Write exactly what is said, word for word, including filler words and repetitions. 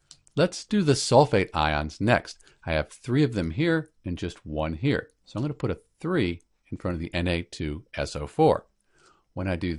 Let's do the sulfate ions next. I have three of them here and just one here. So I'm going to put a three in front of the N A two S O four. When I do